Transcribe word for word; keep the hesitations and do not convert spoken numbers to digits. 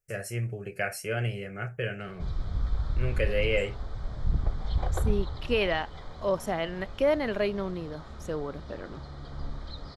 sea, así en publicaciones y demás, pero no, nunca llegué ahí. Sí, queda. O sea, en- queda en el Reino Unido, seguro, pero no.